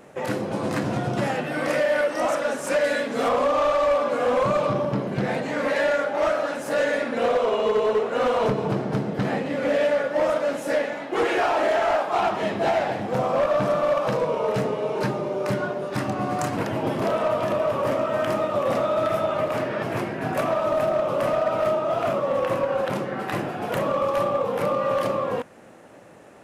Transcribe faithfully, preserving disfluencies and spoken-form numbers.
Can you hear Portland sing no, no? Can you hear Portland sing no, no? Can you hear Portland sing? We don't hear a fucking thing. No.